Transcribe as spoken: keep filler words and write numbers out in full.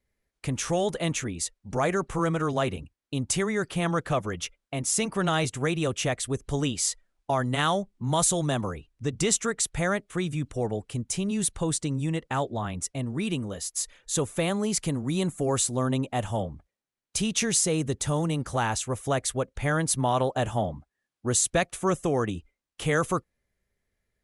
Controlled entries, brighter perimeter lighting, interior camera coverage, and synchronized radio checks with police are now muscle memory. The district's parent preview portal continues posting unit outlines and reading lists so families can reinforce learning at home. Teachers say the tone in class reflects what parents model at home: respect for authority, care for